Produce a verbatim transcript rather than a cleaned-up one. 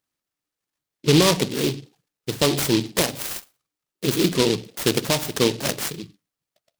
Remarkably, the function "f" is equal to the classical axiom.